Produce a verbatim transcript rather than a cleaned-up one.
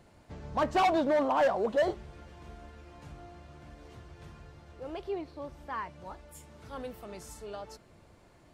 My child is no liar, okay? You're making me so sad. What? Coming from a slut.